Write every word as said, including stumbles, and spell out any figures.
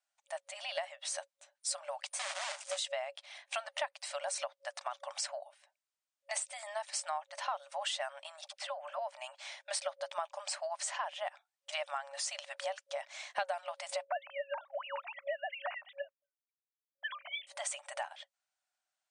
Det lilla huset som låg tio meters väg från det praktfulla slottet Malcolmshov. När Stina för snart ett halvår sedan ingick trolovning med slottet Malcolmshovs herre, grev Magnus Silverbjälke, hade han låtit reparera. Det inte där.